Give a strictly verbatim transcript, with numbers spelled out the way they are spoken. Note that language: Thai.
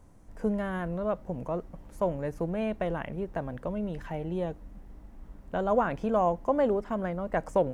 คืองานแล้วแบบผมก็ส่งเรซูเม่ไปหลายที่แต่มันก็ไม่มีใครเรียกแล้วระหว่างที่รอก็ไม่รู้ทำอะไรนอกจากส่ง